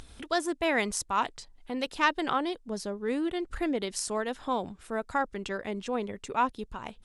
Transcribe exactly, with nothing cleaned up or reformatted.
It was a barren spot, and the cabin on it was a rude and primitive sort of home for a carpenter and joiner to occupy.